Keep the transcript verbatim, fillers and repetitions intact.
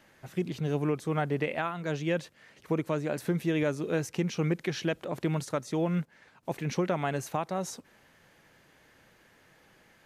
der friedlichen Revolution der D D R engagiert. Ich wurde quasi als fünfjähriges Kind schon mitgeschleppt auf Demonstrationen auf den Schultern meines Vaters.